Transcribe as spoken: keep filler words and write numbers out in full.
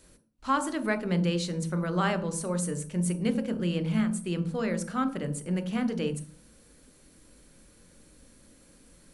Positive recommendations from reliable sources can significantly enhance the employer's confidence in the candidate's